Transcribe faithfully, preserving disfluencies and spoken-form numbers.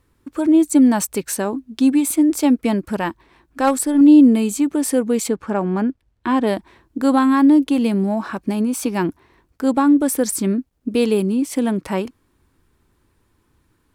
हौवाफोरनि जिम्नास्टिक्सआव गिबिसिन चेम्पियनफोरा गावसोरनि नैजि बोसोर बैसोफोरावमोन आरो गोबाङानो गेलेमुआव हाबनायनि सिगां गोबां बोसोरसिम बेलेनि सोलोंथाय लादोंमोन।